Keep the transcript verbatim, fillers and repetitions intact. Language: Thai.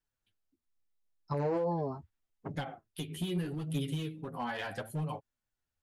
โอ้กับอีกที่หนึ่งเมื่อกี้ที่คุณออยอาจจะพูดออก